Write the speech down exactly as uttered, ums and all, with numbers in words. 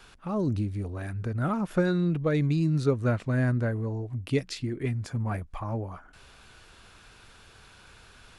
I'll give you land enough, and by means of that land I will get you into my power."